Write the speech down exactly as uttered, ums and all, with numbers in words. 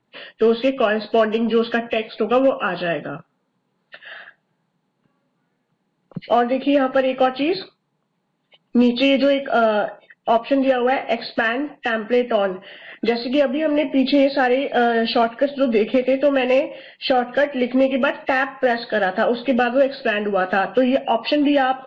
तो उसके कॉरेस्पॉन्डिंग जो उसका टेक्स्ट होगा वो आ जाएगा। और देखिए यहाँ पर एक और चीज, नीचे जो एक ऑप्शन दिया हुआ है एक्सपैंड टेम्पलेट ऑन, जैसे कि अभी हमने पीछे ये सारे शॉर्टकट्स जो देखे थे, तो मैंने शॉर्टकट लिखने के बाद टैब प्रेस करा था, उसके बाद वो एक्सपैंड हुआ था। तो ये ऑप्शन भी आप